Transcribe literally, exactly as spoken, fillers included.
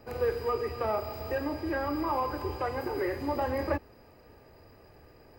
As pessoas estão denunciando uma obra que está em andamento. Não dá nem para